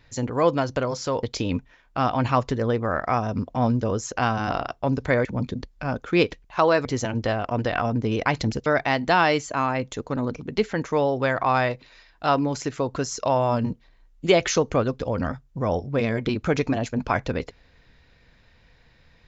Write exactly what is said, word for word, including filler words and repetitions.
in the roadmaps, but also the team uh, on how to deliver um, on those uh, on the priority you want to uh, create. However, it is on the on the on the items at Dice, I took on a little bit different role where I uh, mostly focus on the actual product owner role, where the project management part of it.